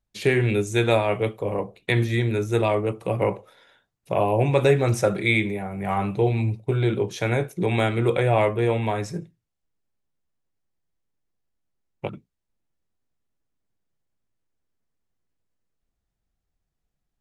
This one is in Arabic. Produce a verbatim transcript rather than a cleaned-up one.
شيري منزلة عربيات كهرباء، ام جي منزلة عربيات كهرباء. فهم دايما سابقين، يعني عندهم كل الاوبشنات اللي هم يعملوا اي عربية هم عايزينها.